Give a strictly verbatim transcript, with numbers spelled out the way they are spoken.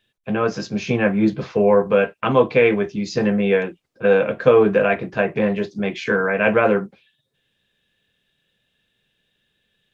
I know it's this machine I've used before, but I'm okay with you sending me a, a, a code that I can type in just to make sure, right? I'd rather